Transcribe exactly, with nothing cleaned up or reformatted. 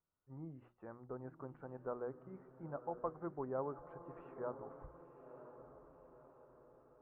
Dni iściem do nieskończenie dalekich i na opak wybojałych przeciw światów.